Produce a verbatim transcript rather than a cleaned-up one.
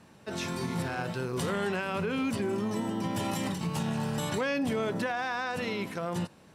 We had to learn how to do when your daddy comes.